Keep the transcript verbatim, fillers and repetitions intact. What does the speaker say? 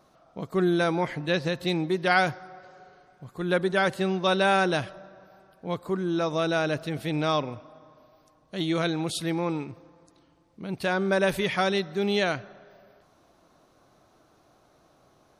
وكل محدثة بدعة وكل بدعة ضلالة وكل ضلالة في النار. أيها المسلمون، من تأمل في حال الدنيا